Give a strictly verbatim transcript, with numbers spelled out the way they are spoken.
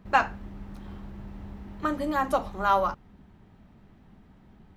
แบบมันคืองานจบของเราอะ